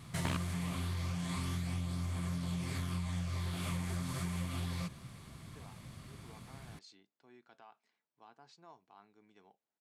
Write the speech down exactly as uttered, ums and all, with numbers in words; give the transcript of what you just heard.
という方、私の番組でも